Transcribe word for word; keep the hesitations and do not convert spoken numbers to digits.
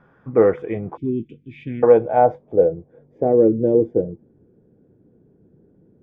Members include Sharon Asplund, Sarah Nelson,